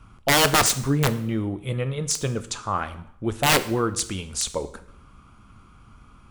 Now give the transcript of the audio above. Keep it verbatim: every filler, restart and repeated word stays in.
All this Brian knew in an instant of time, without words being spoken.